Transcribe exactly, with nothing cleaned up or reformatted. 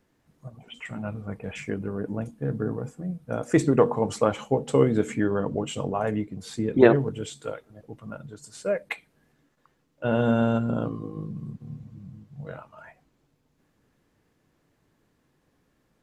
I'm just trying to, I guess, share the right link there. Bear with me. Uh, Facebook.com slash Hot Toys. If you're uh, watching it live, you can see it yep. there. We'll just uh, open that in just a sec. Um, where am I?